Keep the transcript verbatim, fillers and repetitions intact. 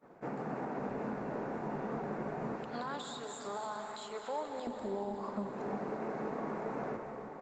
Наши зла, чего мне плохо?